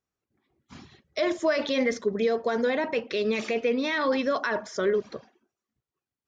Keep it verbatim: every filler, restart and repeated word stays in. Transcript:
Él fue quien descubrió cuando era pequeña que tenía oído absoluto.